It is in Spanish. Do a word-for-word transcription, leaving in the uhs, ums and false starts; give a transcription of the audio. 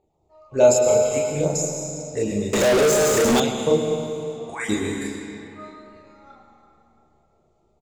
Las partículas elementales de Michael Wheeler.